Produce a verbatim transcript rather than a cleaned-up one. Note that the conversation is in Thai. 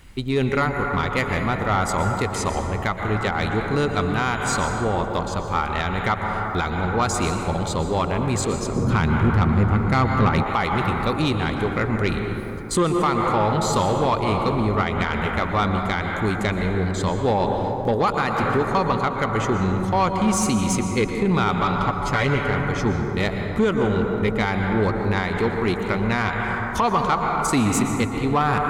ที่ยื่นร่างกฎหมายแก้ไขมาตราสองเจ็ดสองนะครับเพื่อจะยกเลิกอำนาจสวต่อสภาแล้วนะครับหลังมองว่าเสียงของสวนั้นมีส่วนสำคัญที่ทำให้พรรคก้าวไกลไปไม่ถึงเก้าอี้นายกรัฐมนตรีส่วนฝั่งของสวเองก็มีรายงานนะครับว่ามีการคุยกันในวงสวบอกว่าอาจจะยกข้อบังคับการประชุมข้อที่สี่สิบเอ็ดขึ้นมาบังคับใช้ในการประชุมเนี่ยเพื่อลงในการโหวตนายกรัฐมนตรีครั้งหน้าข้อบังคับสี่สิบเอ็ดที่ว่า